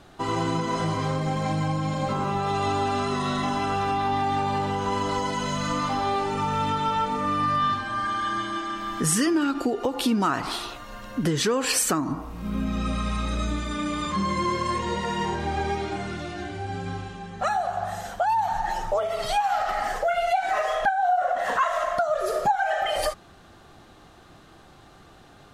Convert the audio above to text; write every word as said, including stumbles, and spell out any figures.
Zâna cu ochii mari, de Georges Sand.